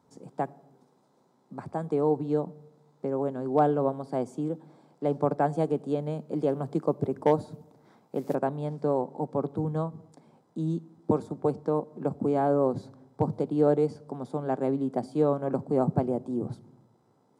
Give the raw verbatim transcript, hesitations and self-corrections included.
está bastante obvio, pero bueno, igual lo vamos a decir, la importancia que tiene el diagnóstico precoz, el tratamiento oportuno y, por supuesto, los cuidados posteriores, como son la rehabilitación o los cuidados paliativos.